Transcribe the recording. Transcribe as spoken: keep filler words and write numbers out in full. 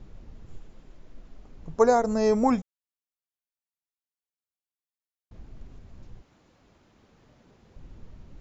популярные мультики.